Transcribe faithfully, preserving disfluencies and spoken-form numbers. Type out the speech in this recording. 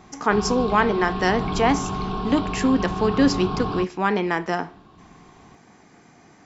console one another, just look through the photos we took with one another.